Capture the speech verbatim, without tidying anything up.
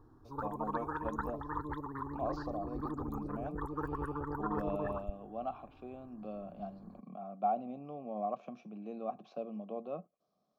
الموضوع الكلام ده مأثر عليا جدا من زمان و... وانا حرفيا ب... يعني م- بعاني منه وما بعرفش امشي بالليل لوحدي بسبب الموضوع ده.